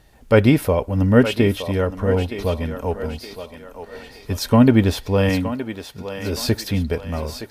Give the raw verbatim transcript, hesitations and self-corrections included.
By default, when the Merge to H D R Pro plugin opens, it's going to be displaying the sixteen bit mode.